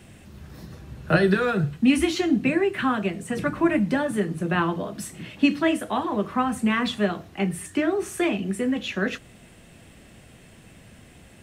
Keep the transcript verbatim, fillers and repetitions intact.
How you doing? Musician Barry Coggins has recorded dozens of albums. He plays all across Nashville and still sings in the church